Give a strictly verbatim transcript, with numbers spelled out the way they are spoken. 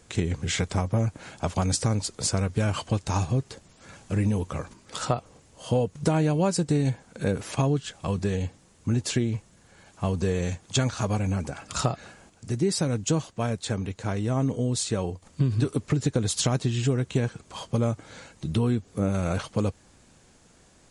کې مشرتابه افغانستان سره بیا خپل تعهد رینیو کړ. خو دا یوازې د فوج او د ملټری او د جنگ خبره نه ده. د دې سره جوخ باید چې امریکایان اوس یو د پولیټیکل استراتیژي جوړه کړي، خپل د دوی خپل